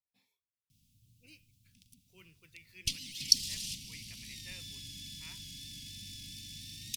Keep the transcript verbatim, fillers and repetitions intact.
นี่คุณคุณจะคืนเงินดีๆหรือจะให้ผมคุยกับแมเนเจอร์คุณฮะ